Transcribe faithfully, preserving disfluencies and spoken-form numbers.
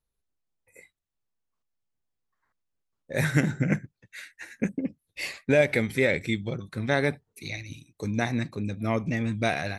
لا، كان فيها اكيد برضه، كان فيها حاجات يعني، كنا احنا كنا بنقعد نعمل بقى